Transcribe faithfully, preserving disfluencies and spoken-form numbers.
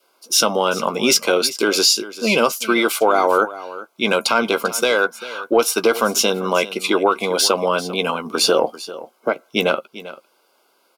someone on the East Coast, there's a, you know, three or four hour, you know, time difference there. What's the difference in, like, if you're working with someone, you know, in Brazil, right? You know, you know,